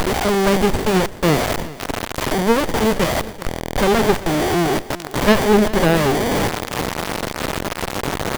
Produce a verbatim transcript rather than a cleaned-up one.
a legacy affair. What is it? The legacy is that we today.